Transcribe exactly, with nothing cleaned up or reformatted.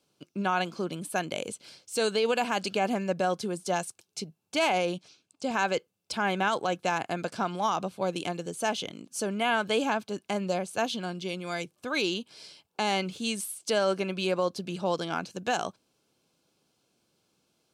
not including Sundays. So they would have had to get him the bill to his desk today to have it time out like that and become law before the end of the session. So now they have to end their session on January third, and he's still going to be able to be holding on to the bill.